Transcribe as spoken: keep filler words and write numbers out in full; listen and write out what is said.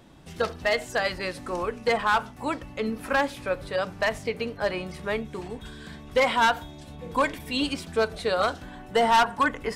The bed size is good. They have good infrastructure, best seating arrangement too. They have good fee structure. They have good